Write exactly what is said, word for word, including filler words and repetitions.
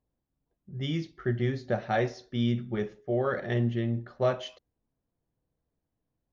These produced a high speed with four engine clutch.